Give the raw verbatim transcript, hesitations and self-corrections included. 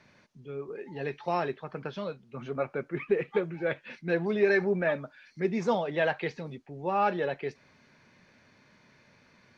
de, il y a les trois, les trois tentations dont je ne me rappelle plus l'objet, mais vous lirez vous-même. Mais disons, il y a la question du pouvoir, il y a la question